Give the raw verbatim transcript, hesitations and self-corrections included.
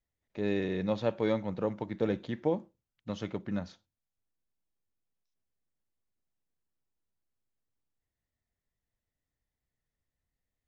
que no se ha podido encontrar un poquito el equipo. No sé qué opinas.